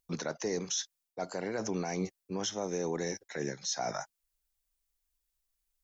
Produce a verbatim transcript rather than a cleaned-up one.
contratemps, la carrera d'un any no es va veure rellançada.